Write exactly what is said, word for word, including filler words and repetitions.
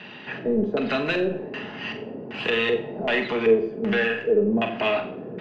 en Santander. Eh, ahí puedes ver el mapa